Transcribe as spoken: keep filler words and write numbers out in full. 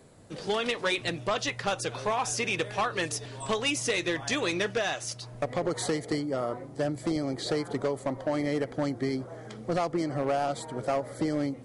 Employment rate and budget cuts across city departments, police say they're doing their best. Uh, public safety, uh, them feeling safe to go from point A to point B without being harassed, without feeling